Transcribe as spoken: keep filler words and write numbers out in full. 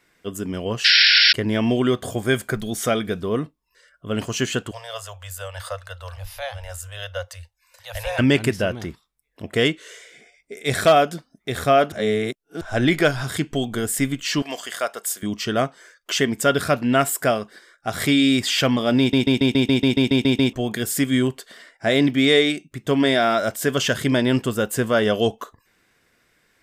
את זה מראש, כי אני אמור להיות חובב כדורסל גדול, אבל אני חושב שהטורניר הזה הוא ביזיון אחד גדול. יפה. ואני אסביר את דעתי. יפה. אני אעמק את דעתי. אוקיי? אחד, אחד, אה, הליגה הכי פרוגרסיבית שוב מוכיחה את הצביעות שלה, כשמצד אחד נסקר הכי שמרנית, פרוגרסיביות, ה-אן בי איי פתאום הצבע שהכי מעניין אותו זה הצבע הירוק.